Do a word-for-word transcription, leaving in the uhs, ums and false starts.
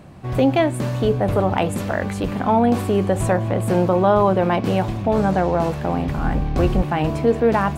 Think of teeth as little icebergs. You can only see the surface, and below there might be a whole nother world going on. We can find tooth root abscess